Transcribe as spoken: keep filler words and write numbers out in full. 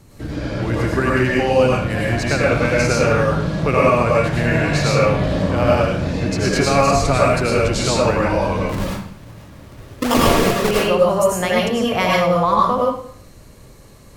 with the free people and, and these kind of events that are put on by the community. So uh, it's, it's an awesome time to just celebrate all of them. We will host the nineteenth annual Longboat